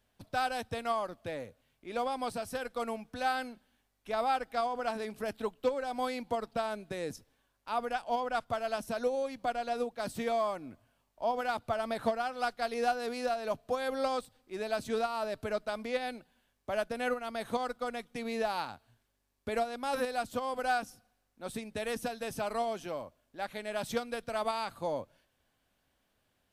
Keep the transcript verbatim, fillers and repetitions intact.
a este norte y lo vamos a hacer con un plan que abarca obras de infraestructura muy importantes, Habrá obras para la salud y para la educación, obras para mejorar la calidad de vida de los pueblos y de las ciudades, pero también para tener una mejor conectividad. Pero además de las obras, nos interesa el desarrollo, la generación de trabajo,